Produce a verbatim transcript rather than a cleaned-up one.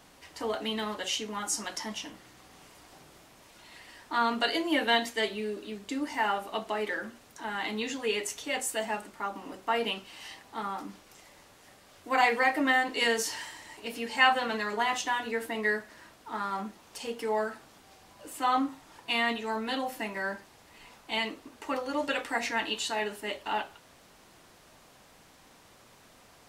to let me know that she wants some attention. Um, but in the event that you, you do have a biter, uh, and usually it's kits that have the problem with biting, um, what I recommend is if you have them and they're latched onto your finger, um, take your thumb and your middle finger and put a little bit of pressure on each side of the face. Uh,